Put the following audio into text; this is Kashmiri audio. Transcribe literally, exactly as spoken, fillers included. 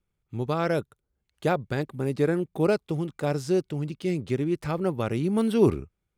مبارک! کیٛاہ بینک منیجرن کوٚرا تُہنٛد قرضہٕ تُہنٛدِ کٮ۪نٛہہ گروی تھاونہٕ ورٲیی منظور؟